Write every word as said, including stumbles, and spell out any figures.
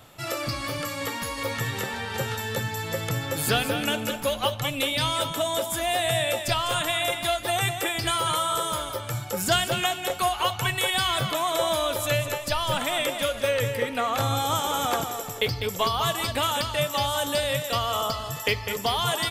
जन्नत को अपनी आंखों से चाहे जो देखना, जन्नत को अपनी आंखों से चाहे जो देखना, एक बार घाटे वाले का एक बार